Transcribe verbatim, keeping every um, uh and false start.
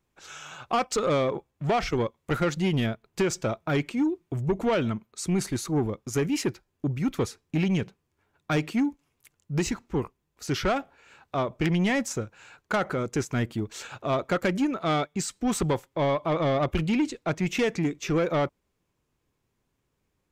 От э, вашего прохождения теста ай кью в буквальном смысле слова зависит, убьют вас или нет. ай кью до сих пор в США а, применяется как а, тест на ай кью, а, как один а, из способов а, а, определить, отвечает ли человек...